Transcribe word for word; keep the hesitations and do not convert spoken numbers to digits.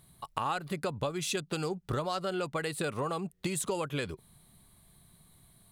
ఆర్థిక భవిష్యత్తును ప్రమాదంలో పడేసే రుణం తీసుకోవట్లేదు.